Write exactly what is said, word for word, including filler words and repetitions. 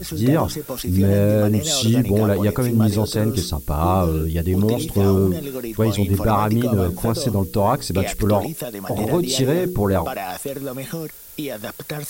dire, même si bon là il y a quand même une mise en scène qui est sympa, il euh, y a des monstres, euh, tu vois, ils ont des baramines euh, coincés dans le thorax, et ben tu peux leur retirer pour les